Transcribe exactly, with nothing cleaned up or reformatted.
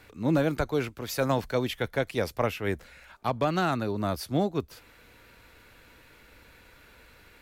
ну, наверное, такой же профессионал в кавычках, как я, спрашивает, а бананы у нас могут?